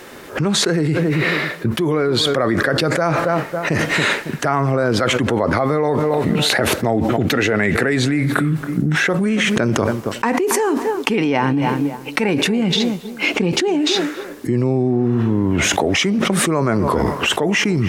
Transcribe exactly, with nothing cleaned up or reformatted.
Nosej, tuhle spravit kaťata, tamhle zaštupovat havelok, shefnout utržený krejzlík, však víš, tento. A ty co, Kilián? Krejčuješ? Krejčuješ? No, zkouším to, Filomenko, zkouším.